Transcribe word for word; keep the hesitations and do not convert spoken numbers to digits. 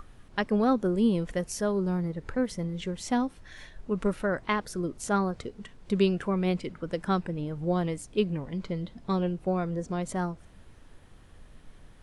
I can well believe that so learned a person as yourself would prefer absolute solitude to being tormented with the company of one as ignorant and uninformed as myself.